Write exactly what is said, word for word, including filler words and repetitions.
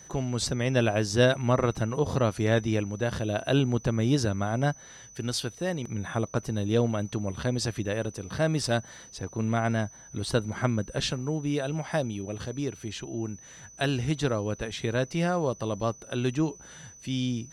كم مستمعينا الأعزاء مرة أخرى في هذه المداخلة المتميزة معنا في النصف الثاني من حلقتنا اليوم أنتم الخامسة في دائرة الخامسة. سيكون معنا الأستاذ محمد الشرنوبي المحامي والخبير في شؤون الهجرة وتأشيراتها وطلبات اللجوء في